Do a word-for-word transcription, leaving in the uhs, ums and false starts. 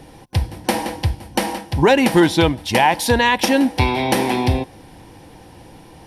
Ready for some Jackson action?